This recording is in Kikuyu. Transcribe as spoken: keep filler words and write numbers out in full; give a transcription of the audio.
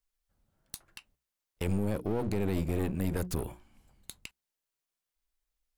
ĩmwe wongerere igĩrĩ na ithatũ